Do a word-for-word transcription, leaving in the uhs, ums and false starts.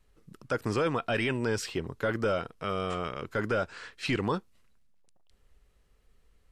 так называемая арендная схема, когда, когда фирма